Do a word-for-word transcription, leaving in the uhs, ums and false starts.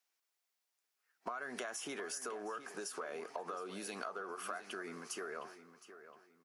Modern gas heaters still work this way, although using other refractory material.